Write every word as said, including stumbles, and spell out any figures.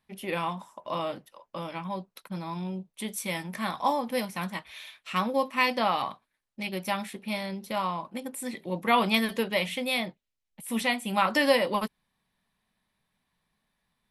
剧，然后呃呃，然后可能之前看，哦，对，我想起来，韩国拍的那个僵尸片叫那个字是我不知道我念的对不对，是念《釜山行》吗？对对，我